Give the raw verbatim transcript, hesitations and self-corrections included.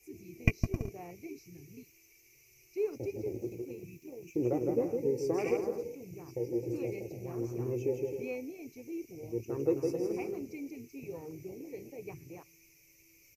自己对事物的认识能力。只有真正体会宇宙之重要、个人之渺小、脸面之微薄，才能真正具有容人的雅量。